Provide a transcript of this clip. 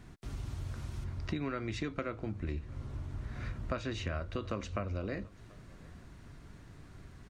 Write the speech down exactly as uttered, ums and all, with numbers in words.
Tinc una missió per a complir: passejar tots els pardalets